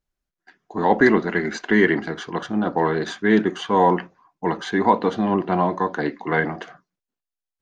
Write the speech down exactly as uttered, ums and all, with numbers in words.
Kui abielude registreerimiseks oleks õnnepalu ees veel üks saal, oleks see juhataja sõnul täna ka käiku läinud.